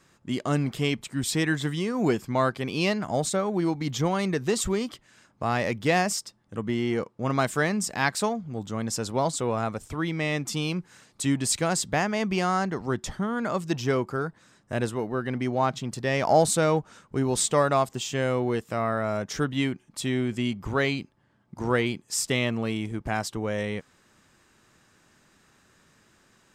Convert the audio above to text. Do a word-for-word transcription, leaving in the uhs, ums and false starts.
The Uncaped Crusaders Review with Mark and Ian. Also, we will be joined this week by a guest. It'll be one of my friends, Axel, will join us as well. So we'll have a three-man team to discuss Batman Beyond: Return of the Joker. That is what we're going to be watching today. Also, we will start off the show with our uh, tribute to the great, great Stan Lee, who passed away